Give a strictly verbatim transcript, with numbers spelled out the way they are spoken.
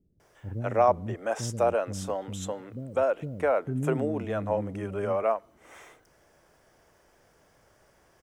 Rabbi, mästaren som, som verkar förmodligen ha med Gud att göra.